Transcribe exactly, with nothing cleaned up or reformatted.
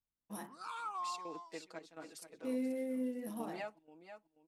はい。串を売ってる会社なんですけど、へえ、もみはい。あくもみあくも